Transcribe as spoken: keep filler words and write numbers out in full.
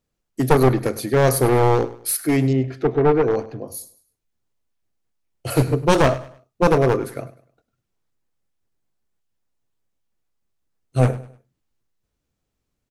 虎杖たちがそれを救いに行くところで終わってます。まだ、まだまだですか？はい。